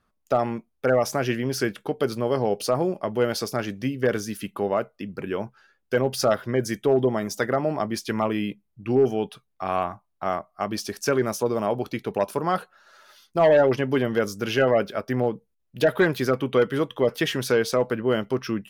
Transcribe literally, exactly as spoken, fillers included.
tam pre vás snažiť vymyslieť kopec nového obsahu a budeme sa snažiť diverzifikovať, ty brďo, ten obsah medzi Toldom a Instagramom, aby ste mali dôvod a, a aby ste chceli nasledovať na oboch týchto platformách. No ale ja už nebudem viac zdržiavať a Timo, ďakujem ti za túto epizódku a teším sa, že sa opäť budeme počuť